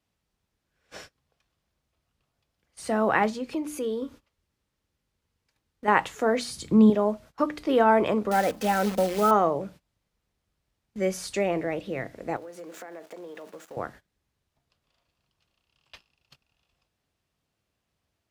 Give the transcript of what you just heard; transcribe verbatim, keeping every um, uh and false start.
So as you can see, that first needle hooked the yarn and brought it down below this strand right here that was in front of the needle before.